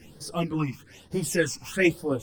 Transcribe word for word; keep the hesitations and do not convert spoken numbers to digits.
unbelief. He says faithless.